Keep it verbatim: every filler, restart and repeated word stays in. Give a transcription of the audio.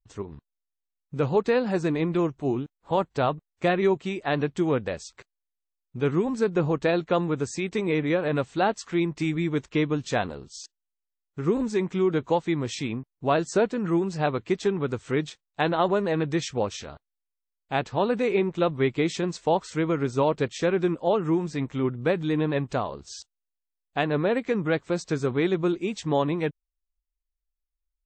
bathroom. The hotel has an indoor pool, hot tub, karaoke and a tour desk. The rooms at the hotel come with a seating area and a flat-screen T V with cable channels. Rooms include a coffee machine, while certain rooms have a kitchen with a fridge, an oven and a dishwasher. At Holiday Inn Club Vacations Fox River Resort at Sheraton, all rooms include bed linen and towels. An American breakfast is available each morning at